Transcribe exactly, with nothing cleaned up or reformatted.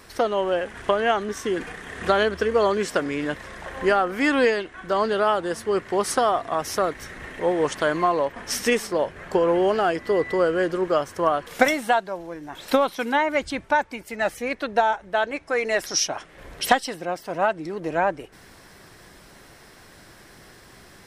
Ustanove, pa ja mislim da ne bi trebalo ništa mijenjati. Ja vjerujem da oni rade svoj posao, a sad ovo što je malo stislo korona i to, to je već druga stvar. Prizadovoljna. To su najveći patnici na svijetu da, da niko i ne sluša. Šta će zdravstvo radi? Ljudi radi.